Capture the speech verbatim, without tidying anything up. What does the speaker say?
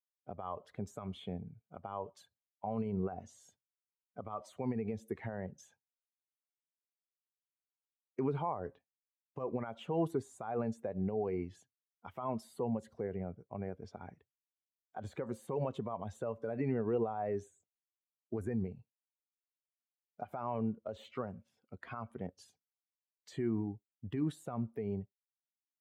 about consumption, about owning less, about swimming against the current. It was hard, but when I chose to silence that noise, I found so much clarity on the, on the other side. I discovered so much about myself that I didn't even realize was in me. I found a strength, a confidence to do something